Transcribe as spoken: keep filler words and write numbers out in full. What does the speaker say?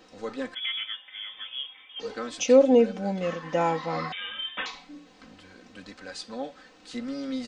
On voit bien que... Черный бумер, Дава. De, de déplacement qui est minimisé.